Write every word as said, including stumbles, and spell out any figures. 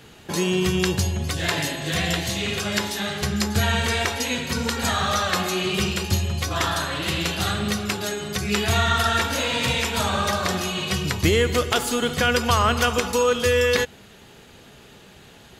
जय जय शिव शंकर त्रिपुरारी, बाले अंग विराजे गौरी। देव असुर कण मानव बोले,